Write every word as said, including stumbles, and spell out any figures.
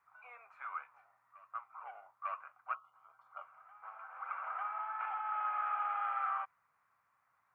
Into it. I'm cold-blooded. What do you expect?